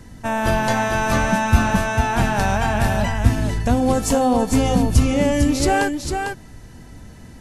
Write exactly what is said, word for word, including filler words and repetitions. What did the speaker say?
当我走遍天山。